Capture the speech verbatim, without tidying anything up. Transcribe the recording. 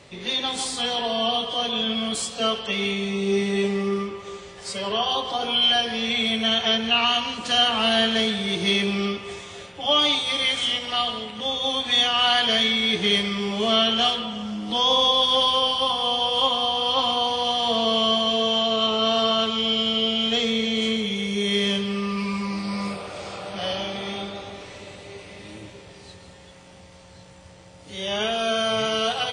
اهدنا الصراط المستقيم صراط الذين أنعمت عليهم غير المغضوب عليهم ولا الضالين آمين. يا